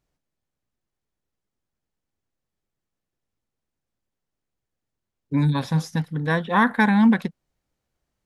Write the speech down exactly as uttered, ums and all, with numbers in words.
Inovação e sustentabilidade. Ah, caramba, que